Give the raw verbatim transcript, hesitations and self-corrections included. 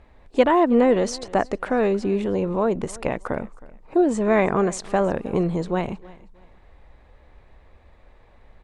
Yet I have noticed that the crows usually avoid the Scarecrow, who is a very honest fellow in his way.